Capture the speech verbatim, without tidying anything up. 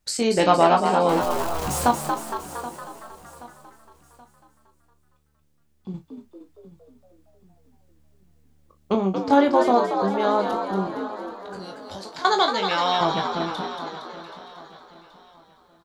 혹시 내가 말한 거 있어? 응, 응, 느타리버섯 넣으면 조금 그 버섯 하나만 넣으면 약간 좀